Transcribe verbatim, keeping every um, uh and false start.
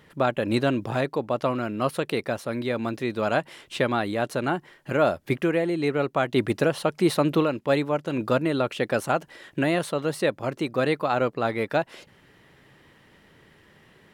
बाट निधन भएको बताउन नसकेका सङ्घीय मन्त्रीद्वारा क्षमा याचना र भिक्टोरियाली लिबरल पार्टीभित्र शक्ति सन्तुलन परिवर्तन गर्ने लक्ष्यका साथ नयाँ सदस्य भर्ती गरेको आरोप लागेका